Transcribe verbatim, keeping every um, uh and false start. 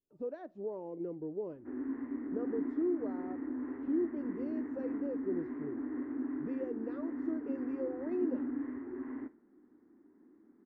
So that's wrong, number one. Number two, Rob, Cuban did say this, and it's true. The announcer in the arena